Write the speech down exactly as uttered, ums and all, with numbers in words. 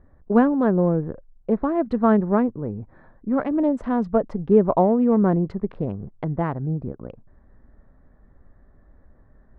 Well, my lord, if I have divined rightly, your eminence has but to give all your money to the king, and that immediately.